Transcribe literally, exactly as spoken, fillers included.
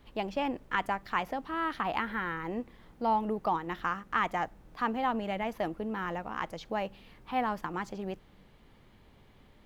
อย่างเช่นอาจจะขายเสื้อผ้าขายอาหารลองดูก่อนนะคะอาจจะทำให้เรามีรายได้เสริมขึ้นมาแล้วก็อาจจะช่วยให้เราสามารถใช้ชีวิต